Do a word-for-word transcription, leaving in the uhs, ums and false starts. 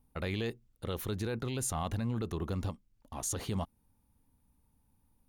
കടയിലെ റെഫ്രിജറേറ്ററിലെ സാധനങ്ങളുടെ ദുർഗന്ധം അസഹ്യമാ.